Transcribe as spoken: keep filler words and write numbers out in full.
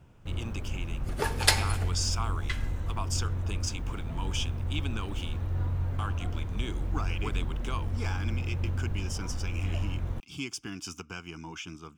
indicating that God was sorry about certain things he put in motion, even though he arguably knew right. where it, they would go. Yeah, and I mean, it, it could be the sense of saying, hey, he he experiences the bevy emotions of